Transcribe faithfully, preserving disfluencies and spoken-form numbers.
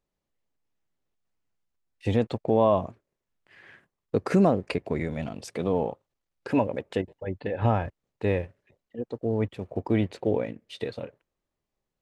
知床は、熊が結構有名なんですけど、熊がめっちゃいっぱいいて、はい。で、知床一応国立公園に指定される。